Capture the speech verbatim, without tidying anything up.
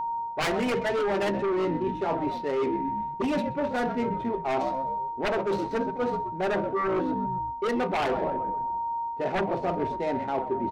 By me, if anyone enter in, he shall be saved. He is presenting to us one of the simplest metaphors in the Bible to help us understand how to be